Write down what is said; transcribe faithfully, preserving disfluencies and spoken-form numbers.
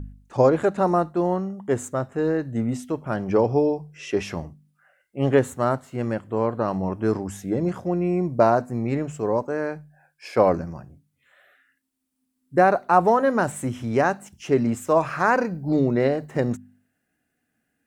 تاریخ تمدن قسمت دویست و پنجاه و شش. این قسمت یه مقدار در مورد روسیه میخونیم، بعد میریم سراغ شارلمانی. در اوان مسیحیت کلیسا هر گونه تمثال